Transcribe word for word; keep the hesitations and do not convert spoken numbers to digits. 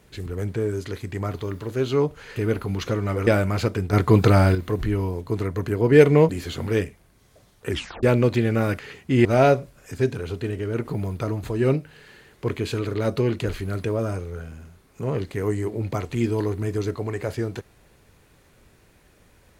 Simplemente deslegitimar todo el proceso, que ver con buscar una verdad y además atentar contra el propio contra el propio gobierno. Dices, hombre, eso ya no tiene nada y edad, etcétera. Eso tiene que ver con montar un follón, porque es el relato el que al final te va a dar, ¿no? El que hoy un partido, los medios de comunicación te